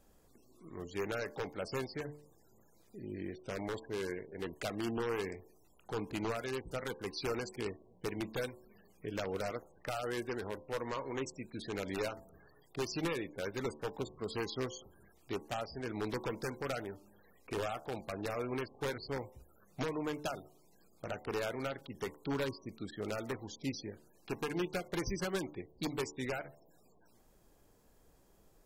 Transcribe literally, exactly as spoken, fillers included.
nos llena de complacencia y estamos eh, en el camino de continuar en estas reflexiones que permitan elaborar cada vez de mejor forma una institucionalidad que es inédita, es de los pocos procesos de paz en el mundo contemporáneo que va acompañado de un esfuerzo monumental para crear una arquitectura institucional de justicia que permita precisamente investigar